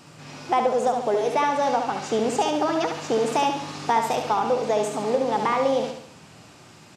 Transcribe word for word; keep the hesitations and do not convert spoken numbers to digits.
Và độ rộng của lưỡi dao rơi vào khoảng chín xăng ti mét các bác nhé, chín xăng ti mét, và sẽ có độ dày sống lưng là ba li.